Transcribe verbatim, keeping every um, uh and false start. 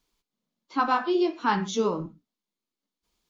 طبقه پنجم.